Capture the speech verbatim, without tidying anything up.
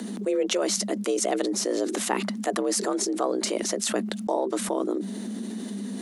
We rejoiced at these evidences of the fact that the Wisconsin Volunteers had swept all before them.